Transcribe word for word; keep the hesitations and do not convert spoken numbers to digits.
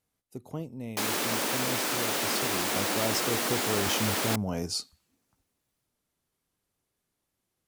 The quaint name has been famous throughout the city by Glasgow Corporation tramways.